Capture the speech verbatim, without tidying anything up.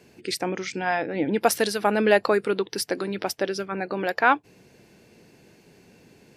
jakieś tam różne no nie wiem, niepasteryzowane mleko i produkty z tego niepasteryzowanego mleka.